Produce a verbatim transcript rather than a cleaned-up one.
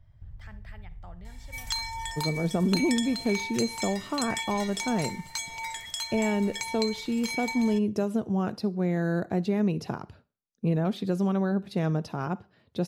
ทานทานอย่างต่อเนื่องใช่ไหมคะ or something because she is so hot all the time and so she suddenly doesn't want to wear a jammy top you know she doesn't want to wear her pajama top just